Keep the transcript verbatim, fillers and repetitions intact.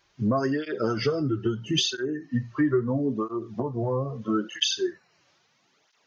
Marié à Jeanne de Tussé, il prit le nom de Baudouin de Tussé.